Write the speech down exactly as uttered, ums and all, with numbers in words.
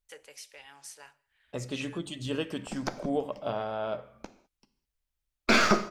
cette expérience-là. Est-ce que du Je, coup tu dirais que tu cours euh,